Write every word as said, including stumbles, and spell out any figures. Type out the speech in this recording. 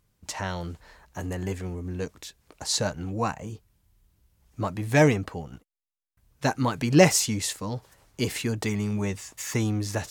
town and their living room looked a certain way, might be very important. That might be less useful if you're dealing with themes that